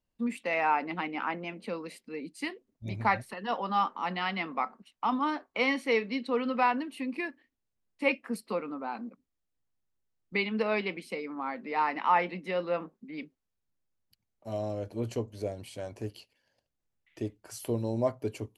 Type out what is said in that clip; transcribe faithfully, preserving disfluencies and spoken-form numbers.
de yani hani annem çalıştığı için Hı hı. birkaç sene ona anneannem bakmış. Ama en sevdiği torunu bendim çünkü tek kız torunu bendim. Benim de öyle bir şeyim vardı yani ayrıcalığım diyeyim. Aa, evet o da çok güzelmiş yani tek tek kız torunu olmak da çok